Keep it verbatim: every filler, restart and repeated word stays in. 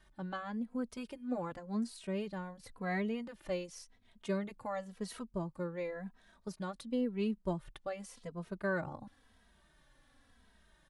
a man who had taken more than one straight arm squarely in the face during the course of his football career was not to be rebuffed by a slip of a girl.